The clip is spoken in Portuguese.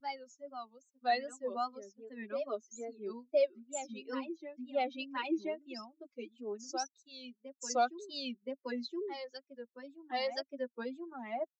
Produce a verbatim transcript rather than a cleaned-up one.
Mas eu sou igual a você. Mas eu sou igual a você também. Não gosto de avião. Viajei mais de avião. Viajei mais de avião do que de ônibus. Só que depois de um. Só que depois de um. É, só que depois de uma. É, só que depois de uma época.